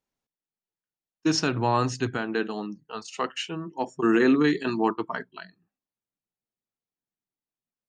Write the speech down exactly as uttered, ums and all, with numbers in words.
This advance depended on the construction of a railway and water pipeline.